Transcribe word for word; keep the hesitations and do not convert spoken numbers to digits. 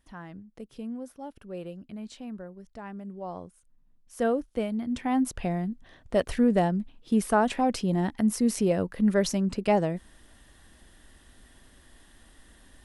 time, the king was left waiting in a chamber with diamond walls, so thin and transparent that through them he saw Troutina and Soussio conversing together.